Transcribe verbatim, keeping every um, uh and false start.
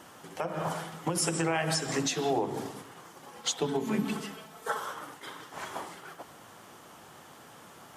Так? Мы собираемся для чего? Чтобы выпить.